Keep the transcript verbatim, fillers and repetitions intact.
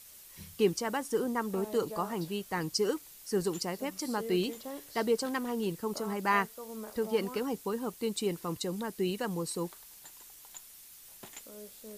Kiểm tra bắt giữ năm đối tượng có hành vi tàng trữ, sử dụng trái phép chất ma túy. Đặc biệt trong năm hai nghìn không trăm hai mươi ba, thực hiện kế hoạch phối hợp tuyên truyền phòng chống ma túy và một số